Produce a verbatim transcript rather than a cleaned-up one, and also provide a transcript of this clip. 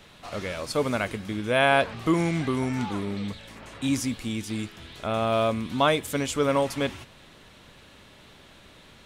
Okay, I was hoping that I could do that. Boom, boom, boom. Easy peasy. Um, might finish with an ultimate.